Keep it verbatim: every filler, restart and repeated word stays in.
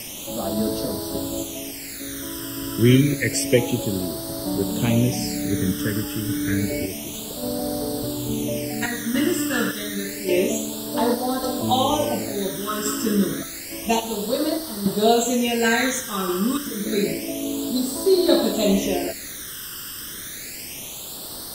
by your children. We expect you to lead with kindness, with integrity, and with respect. As Minister of Gender Affairs, I want all of our boys to know that the women and girls in your lives are rooting for you. We see your potential.